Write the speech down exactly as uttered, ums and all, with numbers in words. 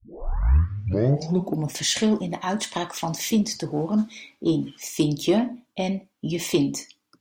mogelijk om een verschil in de uitspraak van vind te horen in vind je en je vindt.